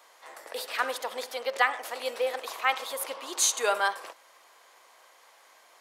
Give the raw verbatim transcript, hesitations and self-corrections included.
Ich kann mich doch nicht in Gedanken verlieren, während ich feindliches Gebiet stürme.